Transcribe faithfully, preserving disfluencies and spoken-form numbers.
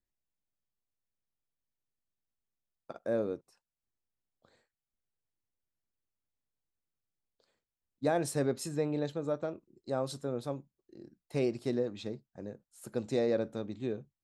Evet. Yani sebepsiz zenginleşme zaten yanlış hatırlamıyorsam e, tehlikeli bir şey. Hani sıkıntıya yaratabiliyor.